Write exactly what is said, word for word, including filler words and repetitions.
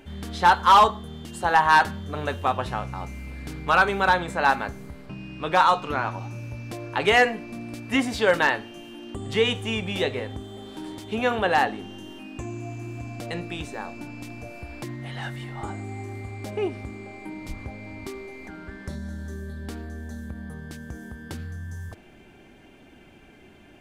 Shout out sa lahat ng nagpapa-shoutout. Maraming maraming salamat. Mag-a-outro na ako. Again, this is your man, J T B again. Hingang malalim. And peace out. I love you all. Hey.